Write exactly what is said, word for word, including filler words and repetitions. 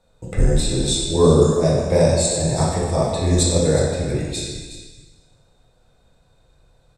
Appearances were, at best, an afterthought to his other activities.